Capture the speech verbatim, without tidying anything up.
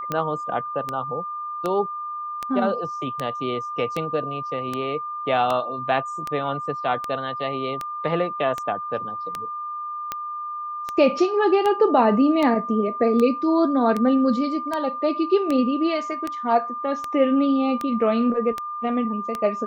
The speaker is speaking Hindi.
सीखना हो, स्टार्ट करना हो, तो क्या हाँ। सीखना चाहिए? स्केचिंग करनी चाहिए? क्या वैक्स क्रेयॉन से स्टार्ट करना चाहिए? पहले क्या स्टार्ट करना चाहिए? स्केचिंग वगैरह तो बाद ही में आती है, पहले तो नॉर्मल मुझे जितना लगता है, क्योंकि मेरी भी ऐसे कुछ हाथ इतना स्थिर नहीं है कि ड्राइंग वगैरह मैं ढंग से कर सकूं।